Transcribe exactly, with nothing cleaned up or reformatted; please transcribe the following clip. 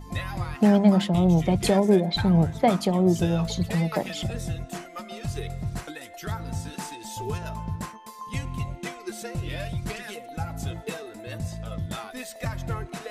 因为那个时候你在焦虑的是你在焦虑这件事情的本身。